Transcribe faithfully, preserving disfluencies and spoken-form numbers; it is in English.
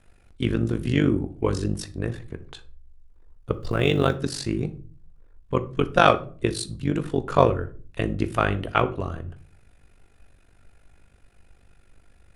Even the view was insignificant. A plain like the sea, but without its beautiful color and defined outline.